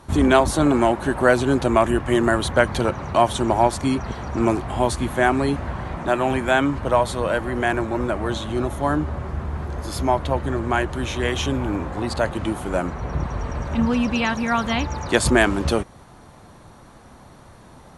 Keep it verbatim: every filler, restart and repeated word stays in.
Chief Nelson, I'm an Oak Creek resident. I'm out here paying my respect to the Officer Michalski and the Michalski family. Not only them, but also every man and woman that wears a uniform. It's a small token of my appreciation and the least I could do for them. And will you be out here all day? Yes, ma'am, until